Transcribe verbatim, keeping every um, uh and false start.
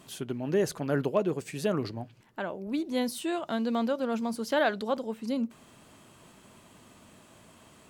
se demander, est-ce qu'on a le droit de refuser un logement ? Alors oui, bien sûr, un demandeur de logement social a le droit de refuser une